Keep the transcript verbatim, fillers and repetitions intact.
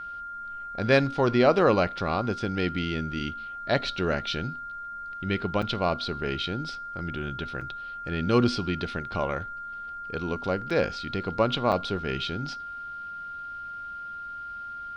And then for the other electron that's in maybe in the x direction, you make a bunch of observations. Let me do it in a different, in a noticeably different color. It'll look like this. You take a bunch of observations.